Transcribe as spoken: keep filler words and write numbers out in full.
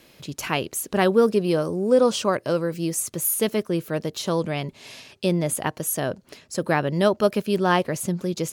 types, but I will give you a little short overview specifically for the children in this episode. So grab a notebook if you'd like, or simply just